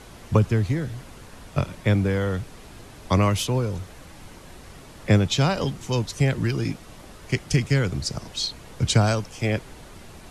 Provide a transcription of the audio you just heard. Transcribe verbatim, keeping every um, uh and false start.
but they're here, uh, and they're on our soil. And a child, folks, can't really c- take care of themselves. A child can't